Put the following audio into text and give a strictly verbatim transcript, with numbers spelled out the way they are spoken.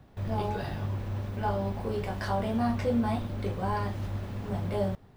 เราเราคุยกับเขาได้มากขึ้นไหมหรือว่าเหมือนเดิม